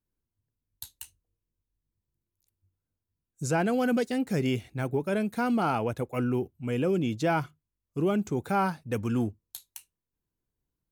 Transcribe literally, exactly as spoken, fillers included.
Zanen wani baƙin kare na ƙoƙarin kama wata ƙwallo mai launi ja, ruwan toka da bulu.